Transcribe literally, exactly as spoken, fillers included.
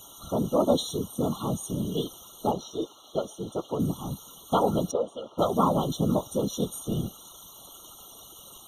很多的时间和心力，但是有时就不难。当我们真心渴望完成某件事情，